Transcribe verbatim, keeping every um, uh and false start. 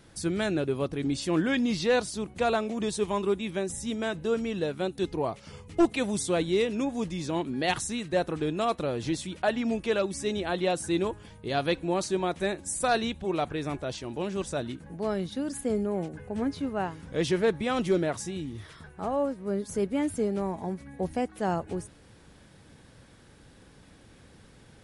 Semaine de votre émission Le Niger sur Kalangou de ce vendredi vingt-six mai deux mille vingt-trois. Où que vous soyez, nous vous disons merci d'être de notre. Je suis Ali Moukela Ousseni alias Seno et avec moi ce matin, Sali pour la présentation. Bonjour Sali. Bonjour Seno, comment tu vas? Et je vais bien, Dieu merci. Oh, c'est bien Seno. Au fait, euh, au